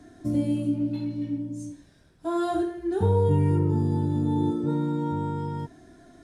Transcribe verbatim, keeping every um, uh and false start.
Things of normal.